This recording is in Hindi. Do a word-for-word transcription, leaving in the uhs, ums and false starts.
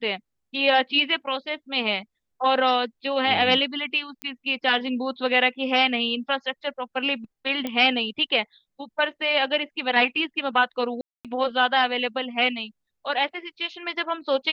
सकते हैं कि अ, चीजें प्रोसेस में है, और अ, जो है हम्म। अवेलेबिलिटी उस चीज की, चार्जिंग बूथ वगैरह की है नहीं, इंफ्रास्ट्रक्चर प्रॉपरली बिल्ड है नहीं, ठीक है। ऊपर से अगर इसकी वैरायटीज की मैं बात करूँ, वो भी बहुत ज्यादा अवेलेबल है नहीं। और ऐसे सिचुएशन में जब हम सोचे